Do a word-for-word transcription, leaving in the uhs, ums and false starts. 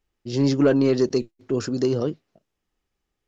জিনিসগুলা নিয়ে যেতে একটু অসুবিধাই হয়।